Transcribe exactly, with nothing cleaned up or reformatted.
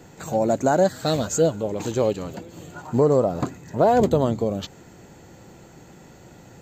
holatlari hammasi xudo xolasa joy-joyida bo'laveradi. Va bu tomon ko'rinish.